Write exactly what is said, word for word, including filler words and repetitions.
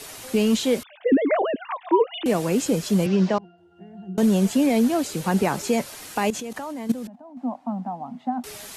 原因是有危险性的运动，而很多年轻人又喜欢表现，把一些高难度的动作放到网上，